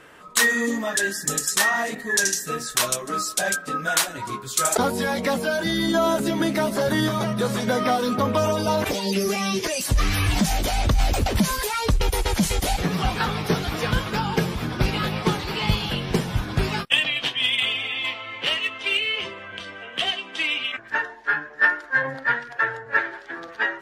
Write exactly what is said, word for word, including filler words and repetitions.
Do my business like who is this well-respected man? I keep a strap. Así hay cacería, así mi cacería. Yo soy de Carrington, pero la